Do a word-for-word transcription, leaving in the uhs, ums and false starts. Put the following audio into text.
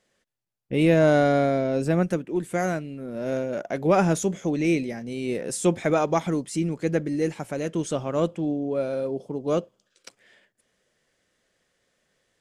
هي زي ما انت بتقول فعلا، آه، اجواءها صبح وليل. يعني الصبح بقى بحر وبسين وكده، بالليل حفلات وسهرات و- وخروجات.